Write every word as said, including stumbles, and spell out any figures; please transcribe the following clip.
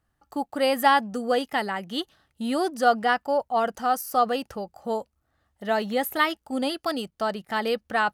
कुक्रेजा दुवैका लागि, यो जग्गाको अर्थ सबै थोक हो र यसलाई कुनै पनि तरिकाले प्राप्त